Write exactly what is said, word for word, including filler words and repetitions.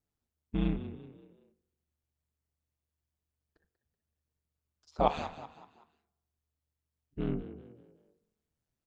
إمم. صح. إمم.